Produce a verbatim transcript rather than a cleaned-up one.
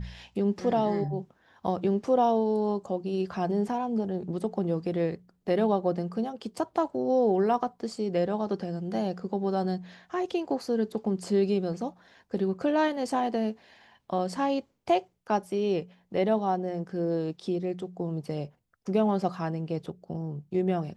융프라우, 응응. 어, 융프라우 거기 가는 사람들은 무조건 여기를 내려가거든. 그냥 기차 타고 올라갔듯이 내려가도 되는데, 그거보다는 하이킹 코스를 조금 즐기면서, 그리고 클라이네 샤이데, 어, 샤이텍까지 내려가는 그 길을 조금 이제 구경하면서 가는 게 조금 유명해.